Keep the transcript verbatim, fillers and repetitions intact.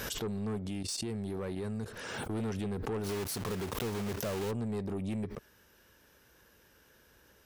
что многие семьи военных вынуждены пользоваться продуктовыми талонами и другими